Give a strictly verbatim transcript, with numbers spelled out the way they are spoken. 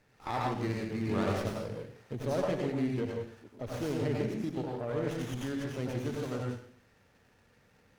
obligated to be right. And so I think we need to assume, hey, these people are innocent spiritual things who just don't